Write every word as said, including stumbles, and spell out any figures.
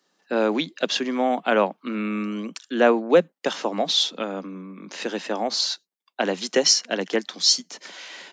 Euh, oui, absolument. Alors, hum, la web performance euh, fait référence à la vitesse à laquelle ton site